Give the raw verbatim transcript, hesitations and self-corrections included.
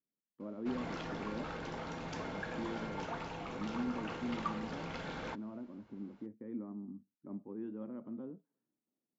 toda la vida se creó para herramienta y fundamental, ahora con las tecnologías que hay lo han, lo han podido llevar a la pantalla.